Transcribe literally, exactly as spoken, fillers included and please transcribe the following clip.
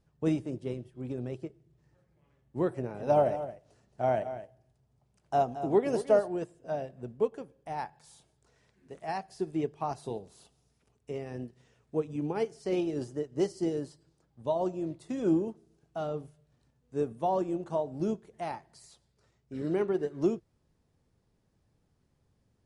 What do you think, James? Are we going to make it? Working on it. All right. All right. All right. All right. Um, um, we're going to start with uh, the book of Acts, the Acts of the Apostles. And what you might say is that this is volume two of the volume called Luke Acts. You remember that Luke